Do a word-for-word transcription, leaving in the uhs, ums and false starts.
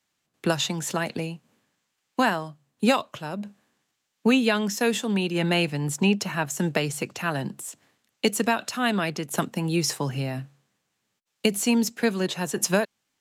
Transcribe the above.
blushing slightly. Well, yacht club. We young social media mavens need to have some basic talents. It's about time I did something useful here. It seems privilege has its virtues.